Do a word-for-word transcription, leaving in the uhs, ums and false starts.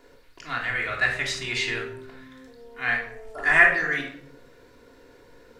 Oh, there we go. That fixed the issue. Alright. I had to read